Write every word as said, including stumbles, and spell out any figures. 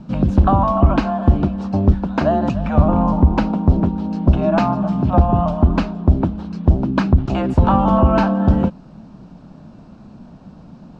It's alright, let it go. Get on the floor. It's alright.